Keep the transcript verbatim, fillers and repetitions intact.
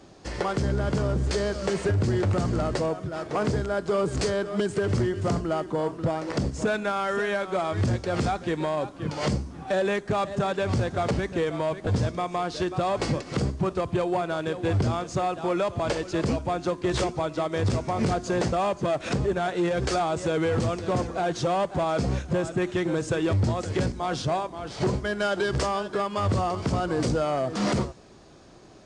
Mandela just get me set free from lock up. Mandela just get me set free from lock up. And scenario gun, make them lock him up. Helicopter, them take and pick him up. Them a mash it up. Put up your one, and if the dance all pull up and itch it up and joke it up and jam it up and catch it up. In a ear class, we run come edge up and test the king, me say you must get my shop. Put me in the bank, I'm a bank manager.